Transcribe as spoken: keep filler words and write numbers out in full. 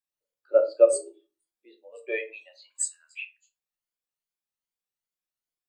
kraska budur. Biz bunu döym iynəsi ilə eləmişik.